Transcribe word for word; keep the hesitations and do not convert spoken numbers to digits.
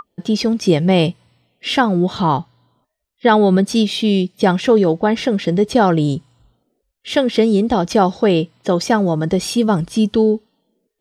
弟兄姐妹，上午好，让我们继续讲授有关圣神的教理。圣神引导教会走向我们的希望基督。